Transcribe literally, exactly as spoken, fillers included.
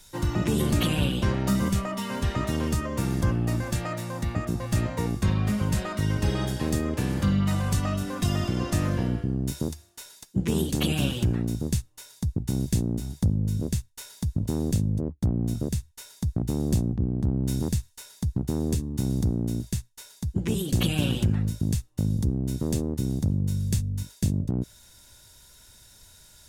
Be gay. Be game. Be game.